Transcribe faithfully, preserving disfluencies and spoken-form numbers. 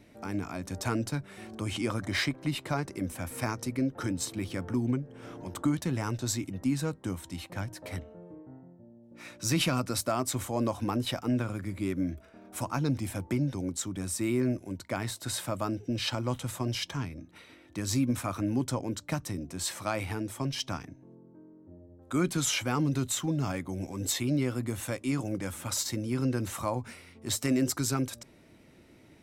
Eine alte Tante durch ihre Geschicklichkeit im Verfertigen künstlicher Blumen, und Goethe lernte sie in dieser Dürftigkeit kennen. Sicher hat es da zuvor noch manche andere gegeben, vor allem die Verbindung zu der seelen- und geistesverwandten Charlotte von Stein, der siebenfachen Mutter und Gattin des Freiherrn von Stein. Goethes schwärmende Zuneigung und zehnjährige Verehrung der faszinierenden Frau ist denn insgesamt